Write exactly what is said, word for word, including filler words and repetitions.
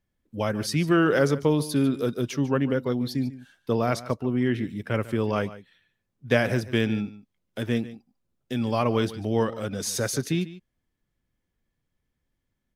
wide receiver as opposed to a, a true running back like we've seen the last couple of years. You, you kind of feel like that has been, I think, in a lot of ways more a necessity